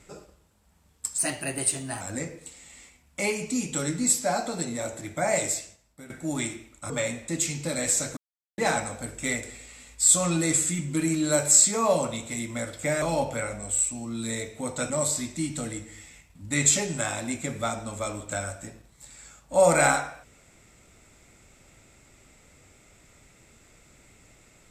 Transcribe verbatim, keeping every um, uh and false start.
sempre decennale, e i titoli di Stato degli altri paesi, per cui ovviamente ci interessa quello italiano, perché sono le fibrillazioni che i mercati operano sulle quote dei nostri titoli decennali che vanno valutate. Ora,